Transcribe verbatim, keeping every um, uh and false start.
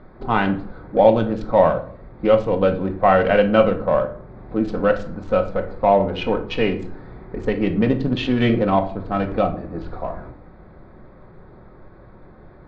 times while in his car. He also allegedly fired at another car. Police arrested the suspect following a short chase. They say he admitted to the shooting and officers found a gun in his car.